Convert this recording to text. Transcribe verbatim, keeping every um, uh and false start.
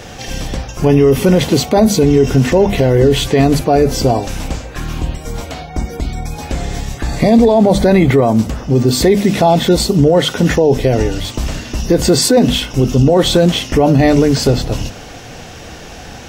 When you are finished dispensing, your control carrier stands by itself. Handle almost any drum with the safety-conscious Morse control carriers. It's a cinch with the Morse Cinch drum handling system.